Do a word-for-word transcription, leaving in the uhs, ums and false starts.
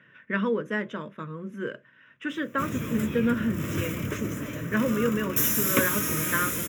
然后我在找房子，就是当时其实真的很艰苦，然后我们又没有车，然后怎么搭